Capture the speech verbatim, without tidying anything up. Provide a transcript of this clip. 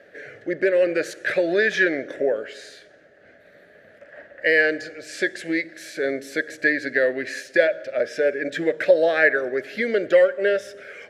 We've been on this collision course. And six weeks and six days ago, we stepped, I said, into a collider with human darkness